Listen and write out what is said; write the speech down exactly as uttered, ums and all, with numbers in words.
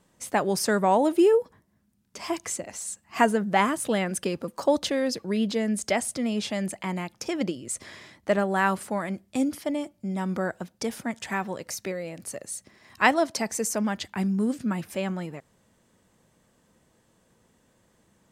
that will serve all of you? Texas has a vast landscape of cultures, regions, destinations, and activities that allow for an infinite number of different travel experiences. I love Texas so much, I moved my family there.